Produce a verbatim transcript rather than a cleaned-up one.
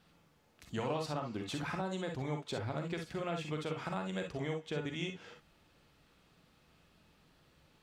여러 사람들, 즉 하나님의 동역자, 하나님께서 표현하신 것처럼 하나님의 동역자들이